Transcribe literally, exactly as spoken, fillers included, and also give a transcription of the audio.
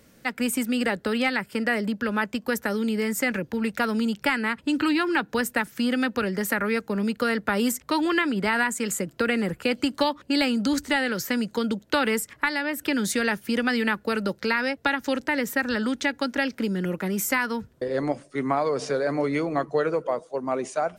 La crisis migratoria, la agenda del diplomático estadounidense en República Dominicana incluyó una apuesta firme por el desarrollo económico del país con una mirada hacia el sector energético y la industria de los semiconductores, a la vez que anunció la firma de un acuerdo clave para fortalecer la lucha contra el crimen organizado. Hemos firmado ese M O U, un acuerdo para formalizar